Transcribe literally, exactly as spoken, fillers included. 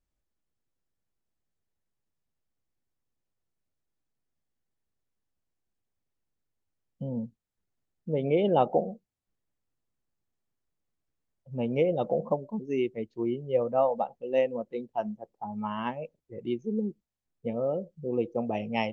Ừm, mình nghĩ là cũng mình nghĩ là cũng không có gì phải chú ý nhiều đâu, bạn cứ lên một tinh thần thật thoải mái để đi du lịch. Nhớ du lịch trong bảy ngày